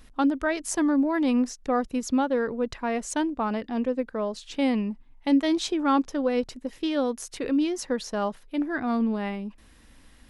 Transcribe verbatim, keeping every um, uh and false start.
On the bright summer mornings, Dorothy's mother would tie a sunbonnet under the girl's chin, and then she romped away to the fields to amuse herself in her own way.